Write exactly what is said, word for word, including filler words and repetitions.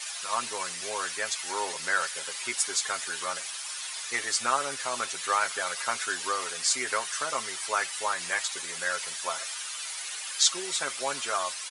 an ongoing war against rural America that keeps this country running. It is not uncommon to drive down a country road and see a "Don't Tread on Me" flag flying next to the American flag. Schools have one job: